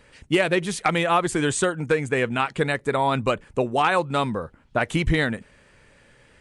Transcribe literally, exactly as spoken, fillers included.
Yeah, they just, I mean, obviously there's certain things they have not connected on, but the wild number, I keep hearing it,